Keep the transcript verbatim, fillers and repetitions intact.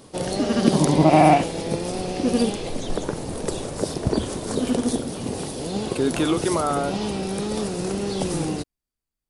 ¿Qué, qué es lo que más